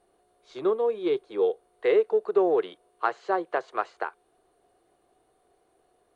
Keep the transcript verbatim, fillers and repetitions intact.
篠ノ井駅を定刻通り発車いたしました。